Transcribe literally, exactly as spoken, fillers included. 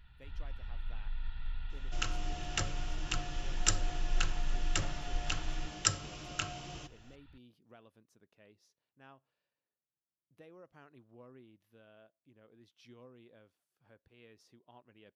They tried to have that in it may be relevant to the case. Now, they were apparently worried that, you know, this jury of her peers who aren't really a